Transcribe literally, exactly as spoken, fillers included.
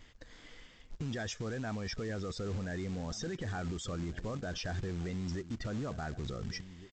این جشنواره نمایشگاهی از آثار هنری معاصره که هر دو سال یک بار در شهر ونیز ایتالیا برگزار میشه.